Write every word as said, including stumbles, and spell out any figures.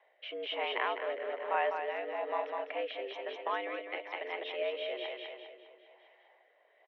chain algorithm requires no more multiplication to the binary exponentiation.